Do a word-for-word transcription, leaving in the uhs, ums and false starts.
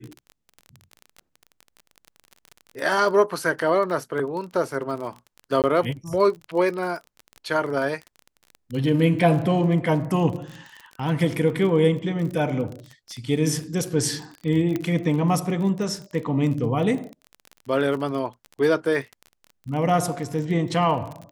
Ya, bro, pues se acabaron las preguntas, hermano. La verdad, Es- muy buena charla, ¿eh? Oye, me encantó, me encantó. Ángel, creo que voy a implementarlo. Si quieres después eh, que tenga más preguntas, te comento, ¿vale? Vale, hermano, cuídate. Un abrazo, que estés bien, chao.